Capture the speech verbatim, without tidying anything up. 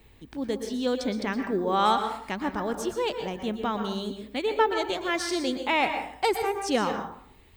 底部的绩优成长股哦，赶快把握机会，来电报名。来电报名的电话是零二二三九